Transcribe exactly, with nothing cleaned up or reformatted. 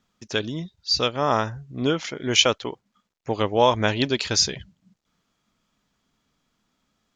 d'Italie se rend à Neauphle-le-Château pour revoir Marie de Cressay.